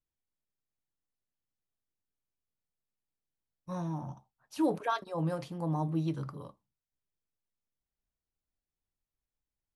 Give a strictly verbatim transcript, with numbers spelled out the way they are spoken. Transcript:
哦，其实我不知道你有没有听过毛不易的歌。